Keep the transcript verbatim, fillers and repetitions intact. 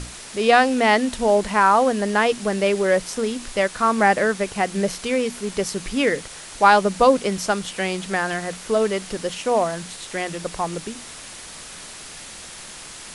The young men told how, in the night when they were asleep, their comrade Ervik had mysteriously disappeared, while the boat in some strange manner had floated to the shore and stranded upon the beach.